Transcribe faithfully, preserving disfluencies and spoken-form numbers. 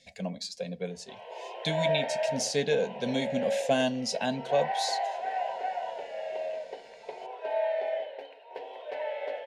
economic sustainability. Do we need to consider the movement of fans and clubs?